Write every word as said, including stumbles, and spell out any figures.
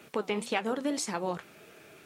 Potenciador del sabor.